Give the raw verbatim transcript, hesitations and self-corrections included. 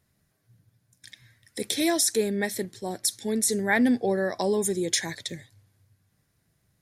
The Chaos Game method plots points in random order all over the attractor.